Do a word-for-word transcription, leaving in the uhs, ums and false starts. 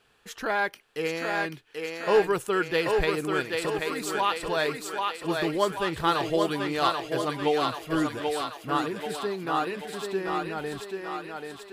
track and, and over a third day's and pay and winning. So the free slot play was the one thing kind of holding me up as I'm going through this. Not interesting, not interesting, not interesting, not interesting.